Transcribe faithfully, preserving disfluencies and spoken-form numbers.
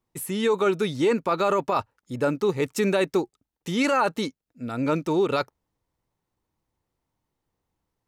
ಸಿ.ಇ.ಒ.ಗಳ್ದು ಏನ್ ಪಗಾರೋಪ, ಇದಂತೂ ಹೆಚ್ಚಿಂದಾಯ್ತು, ತೀರಾ ಅತಿ, ನಂಗಂತೂ ರಕ್ತ